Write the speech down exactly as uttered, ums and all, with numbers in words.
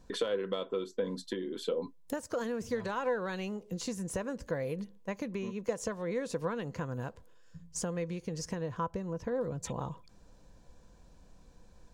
excited about those things too. So that's cool. And with your daughter running, and she's in seventh grade, that could be, mm-hmm. you've got several years of running coming up. So maybe you can just kind of hop in with her every once in a while.